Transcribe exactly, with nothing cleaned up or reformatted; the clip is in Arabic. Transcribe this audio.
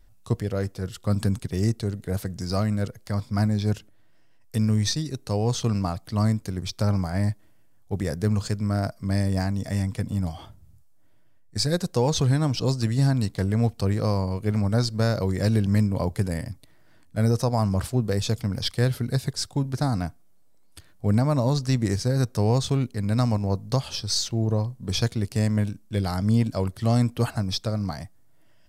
كوبي رايتر، كونتنت كرييتور، جرافيك ديزاينر، اكاونت مانجر، انه يسيء التواصل مع الكلاينت اللي بيشتغل معاه وبيقدم له خدمة ما، يعني ايا كان ايه نوعها. إساءة التواصل هنا مش قصدي بيها ان يكلمه بطريقة غير مناسبة او يقلل منه او كده يعني، لان ده طبعا مرفوض بأي شكل من الاشكال في الإثكس كود بتاعنا. وانما انا قصدي بإساءة التواصل اننا ما نوضحش الصورة بشكل كامل للعميل او الكلاينت واحنا بنشتغل معاه.